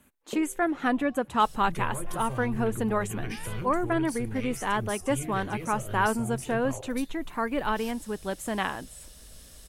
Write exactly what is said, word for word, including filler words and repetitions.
Choose from hundreds of top podcasts offering host endorsements, or run a reproduced ad like this one across thousands of shows to reach your target audience with Libsyn Ads.